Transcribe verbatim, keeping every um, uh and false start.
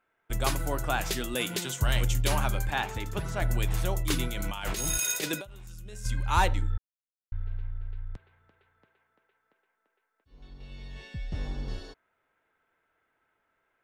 The Gamma four class, you're late, it just rang, but you don't have a pass. Hey, put the sack away, there's no eating in my room. Hey, the bell doesn't dismiss you, I do.